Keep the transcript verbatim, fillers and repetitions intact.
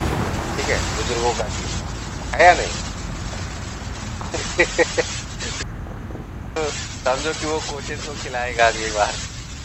ठीक है, बुजुर्गों का है या नहीं? समझो कि वो कोचेस को खिलाएगा अगली बार।